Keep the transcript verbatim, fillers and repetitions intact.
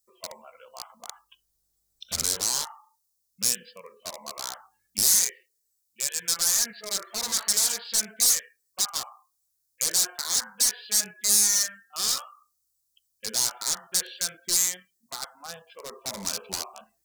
الحرمة الرضاعة بعد. الرضاعة بينشر الحرمة بعد. ليش؟ لأن ما ينشر الحرمة خلال السنتين فقط. إذا تعدى السنتين ها؟ إذا تعدى السنتين بعد ما ينشر الحرمة إطلاقا.